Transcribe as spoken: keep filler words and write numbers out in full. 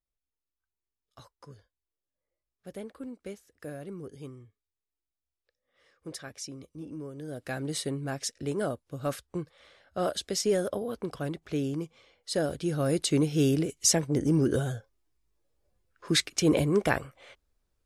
Åh Gud, hvordan kunne Beth gøre det mod hende? Hun trak sin ni måneder gamle søn Max længere op på hoften og spacerede over den grønne plæne, så de høje, tynde hæle sank ned i mudderet. Husk til en anden gang,